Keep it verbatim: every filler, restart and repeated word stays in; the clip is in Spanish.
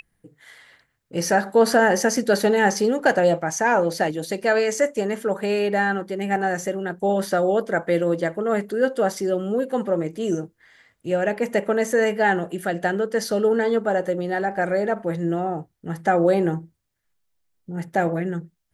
Esas cosas, esas situaciones así nunca te había pasado. O sea, yo sé que a veces tienes flojera, no tienes ganas de hacer una cosa u otra, pero ya con los estudios tú has sido muy comprometido. Y ahora que estés con ese desgano y faltándote solo un año para terminar la carrera, pues no, no está bueno, no está bueno.